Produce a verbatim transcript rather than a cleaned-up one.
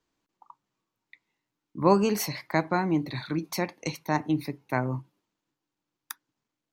Vogel se escapa mientras Richard está infectado.